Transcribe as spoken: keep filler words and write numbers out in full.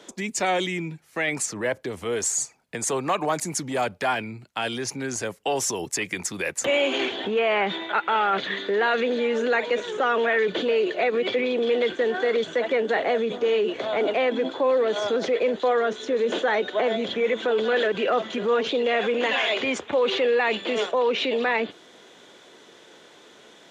Speak to Arlene Franks rapped a verse. And so not wanting to be outdone, our listeners have also taken to that. Yeah, uh-uh. Loving you is like a song where we play every three minutes and thirty seconds every day. And every chorus was written for us to recite every beautiful melody of devotion every night. This potion like this ocean, my